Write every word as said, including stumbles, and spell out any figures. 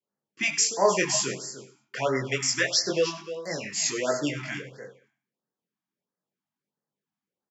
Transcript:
Pig's organ soup, curry mixed vegetable, and soya bean curry.